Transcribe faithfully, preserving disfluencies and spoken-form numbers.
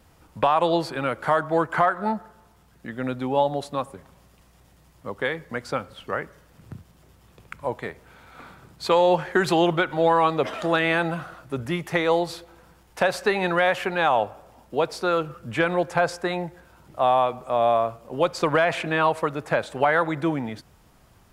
bottles in a cardboard carton, you're going to do almost nothing. Okay? Makes sense, right? Okay. So here's a little bit more on the plan, the details. Testing and rationale. What's the general testing? Uh, uh, what's the rationale for the test? Why are we doing these?